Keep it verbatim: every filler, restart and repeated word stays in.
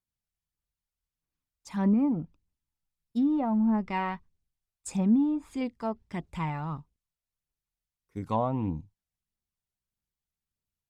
저는 이 영화가 재미있을 것 같아요. 그건